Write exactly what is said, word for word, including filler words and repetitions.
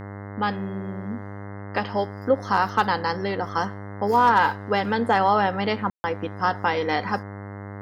มันกระทบลูกค้าขนาดนั้นเลยเหรอคะเพราะว่าแวนมั่นใจว่าแวนไม่ได้ทำอะไรผิดพลาดไปและถ้า